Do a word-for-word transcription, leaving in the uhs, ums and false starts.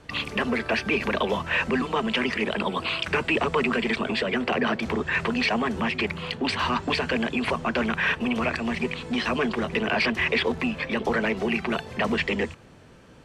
dan bertasbih kepada Allah, berlumba mencari keridaan Allah. Tapi apa juga jenis manusia yang tak ada hati perut, pergi saman masjid, usaha usahakan nak infak atau nak menyemarakkan masjid, disaman pula dengan alasan S O P yang orang lain boleh pula double standard.